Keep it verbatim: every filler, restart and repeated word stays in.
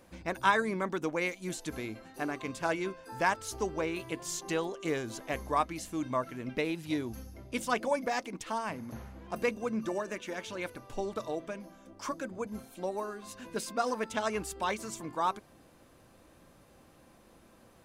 And I remember the way it used to be, and I can tell you, that's the way it still is at Groppy's Food Market in Bayview. It's like going back in time. A big wooden door that you actually have to pull to open, crooked wooden floors, the smell of Italian spices from Groppy.